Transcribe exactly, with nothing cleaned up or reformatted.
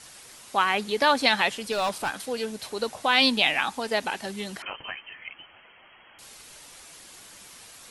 划一道线，还是就要反复就是涂的宽一点，然后再把它晕开。